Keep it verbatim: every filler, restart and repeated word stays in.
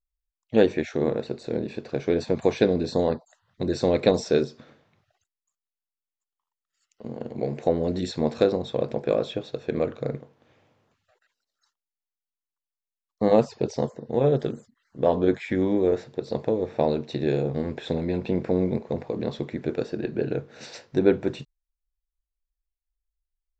Là, il fait chaud, là, cette semaine, il fait très chaud. Et la semaine prochaine, on descend à, on descend à quinze seize. Euh, Bon, on prend moins dix, moins treize hein, sur la température, ça fait mal quand même. Ouais, ça peut être sympa. Ouais, t'as le barbecue, ouais, ça peut être sympa. On va faire des petits. euh, En plus, on aime bien le ping-pong, donc on pourrait bien s'occuper, passer des belles, des belles petites.